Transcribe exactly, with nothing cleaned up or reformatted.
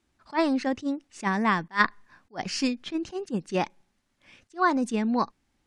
欢迎收听小喇叭，我是春天姐姐。今晚的节目，